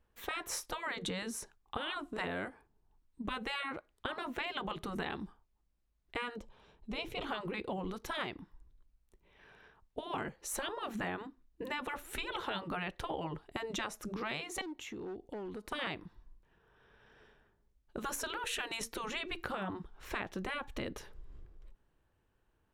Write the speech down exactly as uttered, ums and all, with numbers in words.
Fat storages are there, but they are unavailable to them, and they feel hungry all the time. Or some of them never feel hunger at all and just graze and chew all the time. The solution is to re-become fat adapted.